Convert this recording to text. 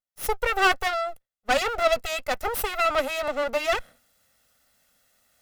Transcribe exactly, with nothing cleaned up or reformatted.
सुप्रभातम्। वयं भवते कथं सेवामहे महोदय?